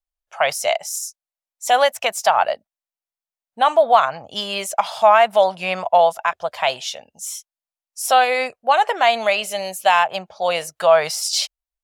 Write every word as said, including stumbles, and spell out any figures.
process. So let's get started. Number one is a high volume of applications. So one of the main reasons that employers ghost